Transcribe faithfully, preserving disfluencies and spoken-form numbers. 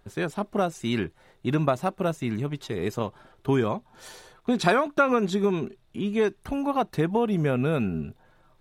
사 플러스 일, 이른바 사 플러스 일 협의체에서도요. 근데 자유한국당은 지금 이게 통과가 돼버리면은